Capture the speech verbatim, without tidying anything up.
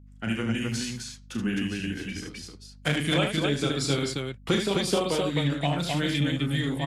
and even links to review these episodes. And if you like today's episode, please help us out by leaving your honest rating and review